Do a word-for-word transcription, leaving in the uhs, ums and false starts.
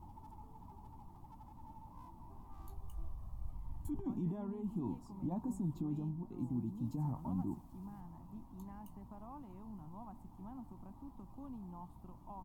Tudun Idare Hills ya kasance wajen buɗe ido da ke jihar Ondo.